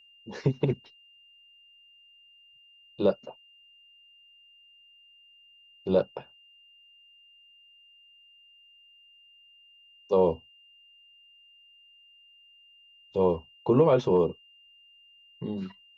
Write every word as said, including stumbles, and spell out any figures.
لا. لا. اه. اه كلهم عيال صغيرة. مم.